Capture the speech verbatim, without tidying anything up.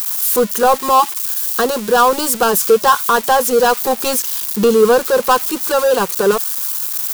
Footlock mop आनी brownies बास्केटा आटा झिरा cookies deliver करपाक कितलो वेळ लागतलो?